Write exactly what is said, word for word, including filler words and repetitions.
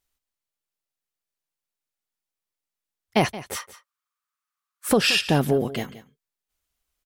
ett. Första vågen.